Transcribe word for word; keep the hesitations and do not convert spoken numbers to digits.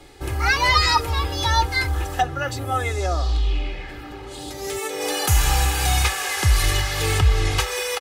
Hasta el próximo vídeo.